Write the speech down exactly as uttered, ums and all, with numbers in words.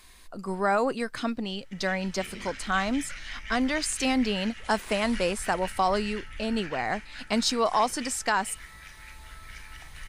grow your company during difficult times, understanding a fan base that will follow you anywhere, and she will also discuss